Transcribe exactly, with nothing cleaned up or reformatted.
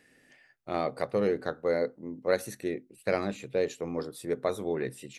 а, которые как бы м, российская сторона считает, что может себе позволить сейчас.